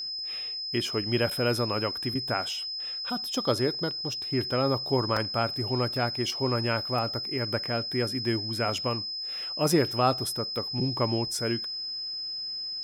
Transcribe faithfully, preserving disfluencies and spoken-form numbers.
És hogy mire fel ez a nagy aktivitás? Hát csak azért, mert most hirtelen a kormánypárti honatják és honanyák váltak érdekeltté az időhúzásban. Azért változtattak munkamódszerük,